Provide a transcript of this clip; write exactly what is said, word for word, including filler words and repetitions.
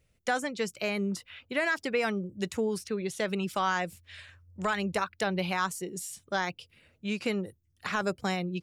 doesn't just end. You don't have to be on the tools till you're seventy-five running ducked under houses. Like, you can have a plan. You